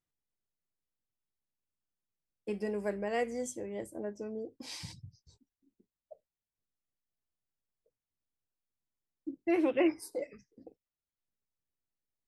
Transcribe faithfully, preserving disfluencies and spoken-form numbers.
Et de nouvelles maladies sur Grey's Anatomy. C'est vrai, c'est